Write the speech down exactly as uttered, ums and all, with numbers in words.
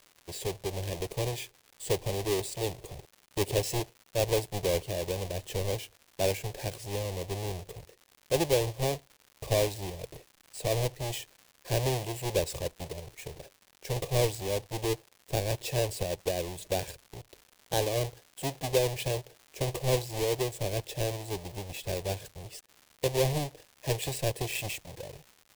صبح به محل کارش صبحانه درست نمی‌کنه. یه کسی قبل از بیدار کردن بچه‌هاش براشون تغذیه آماده نمی‌کنه. ولی با این حال کار زیاده. سالها پیش همه اینجا زود از خواب بیدار می‌شدن چون کار زیاد بود و فقط چند ساعت در روز وقت بود. الان زود بیدار میشن چون کار زیاده و فقط چند روز دیگه بیشتر وقت نیست. ابراهیم همیشه ساعت شیش بیداره.